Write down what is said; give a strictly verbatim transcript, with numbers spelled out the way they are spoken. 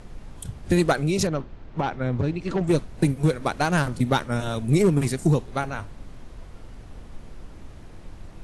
Thế thì bạn nghĩ xem là bạn với những cái công việc tình nguyện bạn đã làm thì bạn nghĩ là mình sẽ phù hợp với ban nào?